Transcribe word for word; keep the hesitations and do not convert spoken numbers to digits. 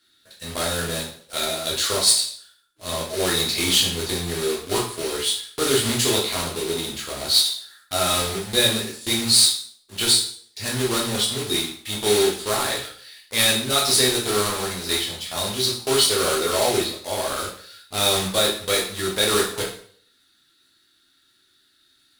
environment, uh, a trust uh, orientation within your workforce, where there's mutual accountability and trust, um, then things just tend to run more smoothly. People thrive. And not to say that there aren't organizational challenges. Of course there are. There always are. Um, but but you're better equipped